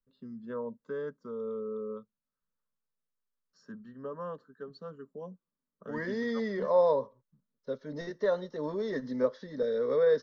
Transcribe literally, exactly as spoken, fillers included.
qui me vient en tête, euh, c'est Big Mama, un truc comme ça, je crois. Avec Eddie Oui, Murphy. oh, ça fait une éternité. Oui, oui, Eddie Murphy, là, ouais, ouais,